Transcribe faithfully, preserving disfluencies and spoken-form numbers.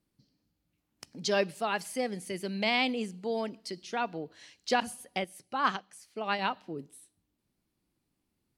Job five seven says, a man is born to trouble just as sparks fly upwards.